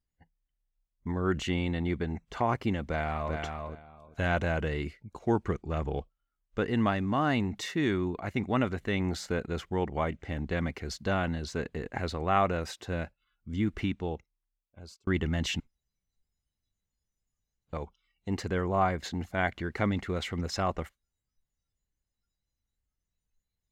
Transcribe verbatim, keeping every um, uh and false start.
merging, and you've been talking about, about that at a corporate level. But in my mind, too, I think one of the things that this worldwide pandemic has done is that it has allowed us to view people as three-dimensional. So into their lives. In fact, you're coming to us from the south of